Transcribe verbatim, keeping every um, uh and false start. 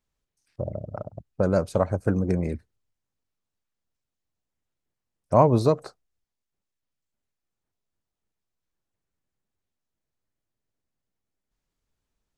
فلا بصراحة فيلم جميل. اه بالظبط.